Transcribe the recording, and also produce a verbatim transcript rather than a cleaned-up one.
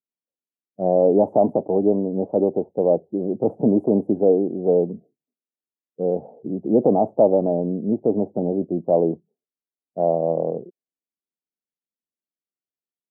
Ja sám sa pôjdem nechať otestovať. Proste myslím si, že, že je to nastavené, nikto sme sa nevypýtali.